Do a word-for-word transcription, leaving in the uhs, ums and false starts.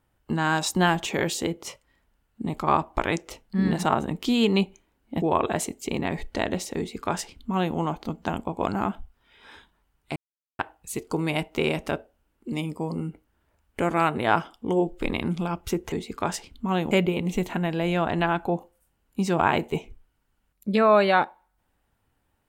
nämä snatchersit, ne kaapparit, mm. ne saa sen kiinni ja kuolee sitten siinä yhteydessä yhdeksänkymmentäkahdeksan. Mä olin unohtunut tämän kokonaan. Sitten kun miettii, että niin kun Doran ja Lupinin lapsit yhdeksänkymmentäkahdeksan. Mä olin Teddy, niin sitten hänelle ei ole enää kuin iso äiti. Joo, ja